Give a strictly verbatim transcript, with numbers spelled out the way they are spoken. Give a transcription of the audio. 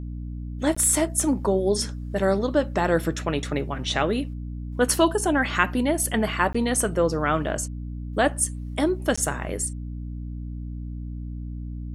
Let's set some goals that are a little bit better for twenty twenty-one, shall we? Let's focus on our happiness and the happiness of those around us. Let's emphasize